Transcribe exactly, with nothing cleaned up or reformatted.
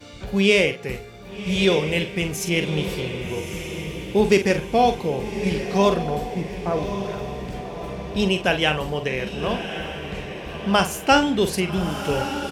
Quiete, io nel pensier mi fingo, ove per poco il corno più paura. In italiano moderno, ma stando seduto